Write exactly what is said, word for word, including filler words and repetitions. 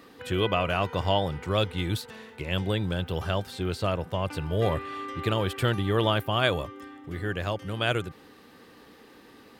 Two about alcohol and drug use, gambling, mental health, suicidal thoughts, and more. You can always turn to Your Life Iowa. We're here to help no matter the